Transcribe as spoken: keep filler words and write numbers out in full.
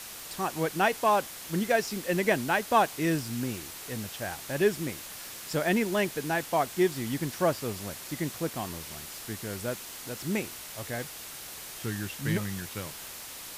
time, what Nightbot, when you guys see, and again, Nightbot is me in the chat. That is me. So any link that Nightbot gives you, you can trust those links. You can click on those links because that, that's me, okay? So you're spamming no, yourself.